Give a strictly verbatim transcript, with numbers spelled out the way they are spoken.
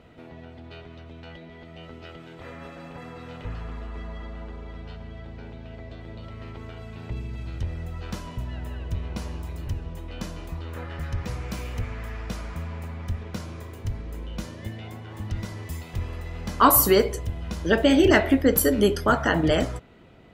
Ensuite, repérez la plus petite des trois tablettes